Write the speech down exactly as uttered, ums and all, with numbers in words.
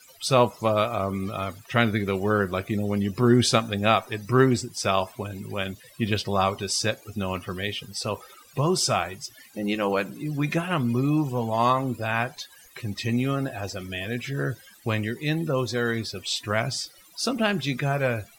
self, uh, um, I'm trying to think of the word, like, you know, when you brew something up, it brews itself when, when you just allow it to sit with no information. So both sides. And you know what? We got to move along that continuum as a manager. When you're in those areas of stress, sometimes you got to